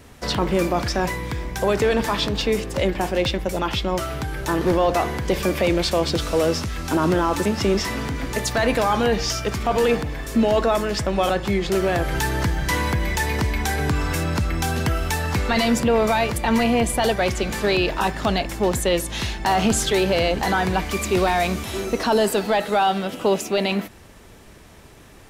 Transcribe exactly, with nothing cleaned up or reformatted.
Champion boxer. We're doing a fashion shoot in preparation for the National, and we've all got different famous horses' colours, and I'm in Albertines. It's very glamorous. It's probably more glamorous than what I'd usually wear. My name's Laura Wright, and we're here celebrating three iconic horses' uh, history here, and I'm lucky to be wearing the colours of Red Rum, of course, winning.